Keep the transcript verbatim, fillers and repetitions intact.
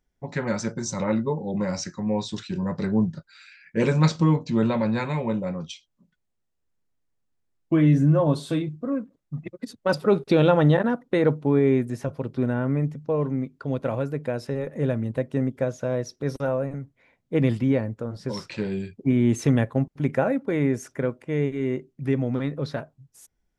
o que me hace pensar algo o me hace como surgir una pregunta. ¿Eres más productivo en la mañana o en la noche? Pues no, soy, pro- digo que soy más productivo en la mañana, pero pues desafortunadamente por mi, como trabajo desde casa, el ambiente aquí en mi casa es pesado en, en el día, entonces Ok, y se me ha complicado y pues creo que de momento, o sea,